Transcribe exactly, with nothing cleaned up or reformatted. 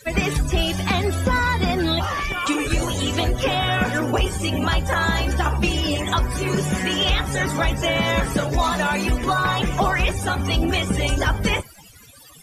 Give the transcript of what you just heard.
For this tape and suddenly, do you even care? You're wasting my time. Stop being obtuse. The answer's right there. So what, are you blind? Or is something missing? Stop this.